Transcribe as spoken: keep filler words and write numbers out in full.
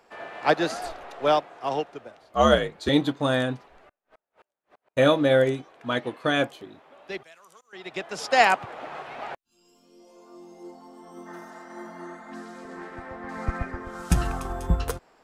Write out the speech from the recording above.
I just, well, I hope the best. All right, change of plan. Hail Mary, Michael Crabtree. They better hurry to get the snap.